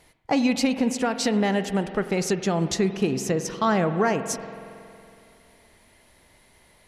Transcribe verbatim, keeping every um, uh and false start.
A U T Construction Management Professor John Tukey says higher rates